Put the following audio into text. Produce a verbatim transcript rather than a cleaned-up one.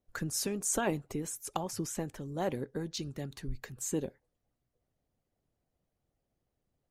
Concerned scientists also sent a letter urging them to reconsider.